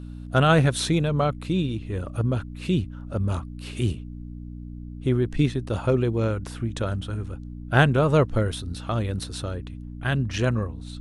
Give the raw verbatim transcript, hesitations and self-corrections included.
And I have seen a marquis here, a marquis, a marquis. He repeated the holy word three times over. And other persons high in society, and generals,